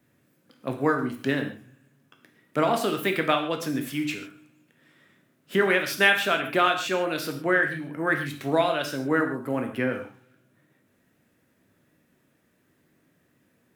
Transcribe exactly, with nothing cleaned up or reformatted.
of where we've been, but also to think about what's in the future. Here we have a snapshot of God showing us of where, he, where he's brought us and where we're going to go.